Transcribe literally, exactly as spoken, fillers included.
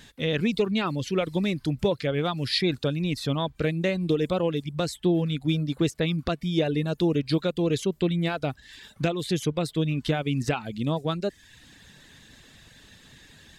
eh, ritorniamo sull'argomento un po' che avevamo scelto all'inizio, no? Prendendo le parole di Bastoni, quindi questa empatia allenatore-giocatore sottolineata dallo stesso Bastoni in chiave Inzaghi, no? Quando